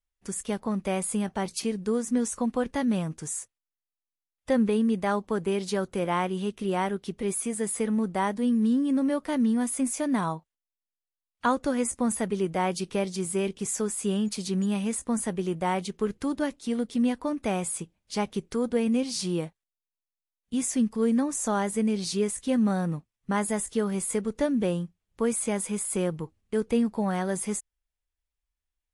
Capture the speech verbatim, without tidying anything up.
que acontecem a partir dos meus comportamentos. Também me dá o poder de alterar e recriar o que precisa ser mudado em mim e no meu caminho ascensional. Autorresponsabilidade quer dizer que sou ciente de minha responsabilidade por tudo aquilo que me acontece, já que tudo é energia. Isso inclui não só as energias que emano, mas as que eu recebo também, pois se as recebo, eu tenho com elas responsabilidade.